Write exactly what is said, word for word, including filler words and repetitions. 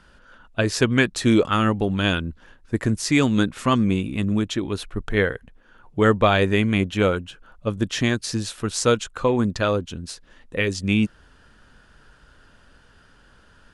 I submit to honorable men the concealment from me in which it was prepared, whereby they may judge of the chances for such co-intelligence as need